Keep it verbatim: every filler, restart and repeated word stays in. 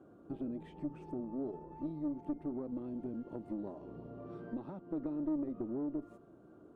As an excuse for war, he used it to remind them of love. Mahatma Gandhi made the world of